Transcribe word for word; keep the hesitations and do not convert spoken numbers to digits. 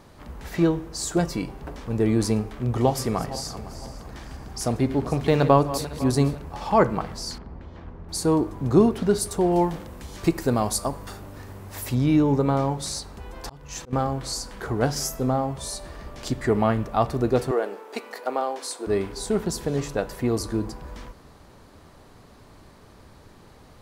feel sweaty when they're using glossy mice. Some people complain about using hard mice. So go to the store, pick the mouse up, feel the mouse, touch the mouse, caress the mouse, keep your mind out of the gutter and pick a mouse with a surface finish that feels good.